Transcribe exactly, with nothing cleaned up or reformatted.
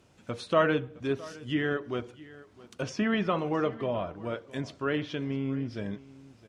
I've started this year with a series on the Word of God, what inspiration means and